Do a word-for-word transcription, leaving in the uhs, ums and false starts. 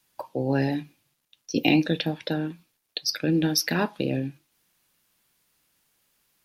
Grohe, die Enkeltochter des Gründers Gabriel.